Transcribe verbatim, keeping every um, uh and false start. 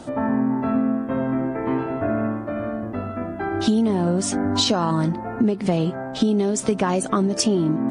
He knows Sean McVay, he knows the guys on the team.